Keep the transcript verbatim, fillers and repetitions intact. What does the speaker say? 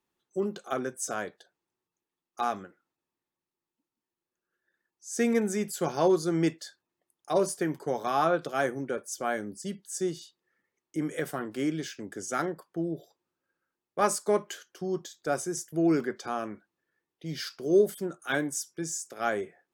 und alle Zeit. Amen. Singen Sie zu Hause mit aus dem Choral dreihundertzweiundsiebzig im evangelischen Gesangbuch Was Gott tut, das ist wohlgetan, die Strophen eins bis drei.